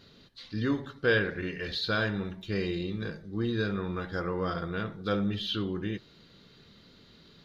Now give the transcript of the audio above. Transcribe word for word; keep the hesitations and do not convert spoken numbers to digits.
Luke Perry e Simon Kane guidano una carovana dal Missouri